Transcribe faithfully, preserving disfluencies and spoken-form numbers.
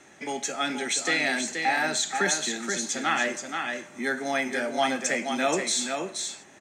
able to understand, to understand as Christians, as Christians and tonight, tonight you're going to want to take notes. notes